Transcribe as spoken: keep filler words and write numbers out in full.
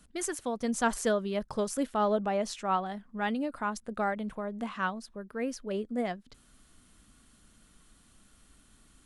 Missus Fulton saw Sylvia, closely followed by Estralla, running across the garden toward the house where Grace Waite lived.